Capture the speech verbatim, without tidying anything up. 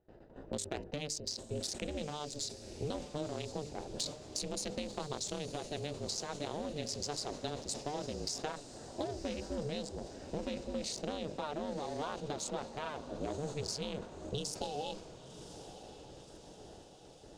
Os pertences e os criminosos não foram encontrados. Se você tem informações ou até mesmo sabe aonde esses assaltantes podem estar, ou um veículo mesmo, um veículo estranho parou ao lado da sua casa e algum vizinho instalou